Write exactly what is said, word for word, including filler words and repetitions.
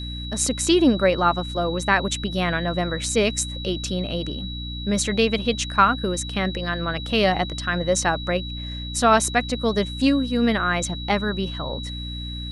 A succeeding great lava flow was that which began on November sixth, eighteen eighty. Mister David Hitchcock, who was camping on Mauna Kea at the time of this outbreak, saw a spectacle that few human eyes have ever beheld.